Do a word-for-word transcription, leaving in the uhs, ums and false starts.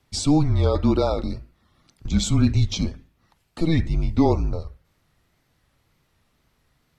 bisogna adorare. Gesù le dice: credimi, donna.